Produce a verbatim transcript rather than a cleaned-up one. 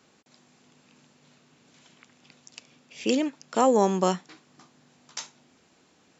фильм коломбо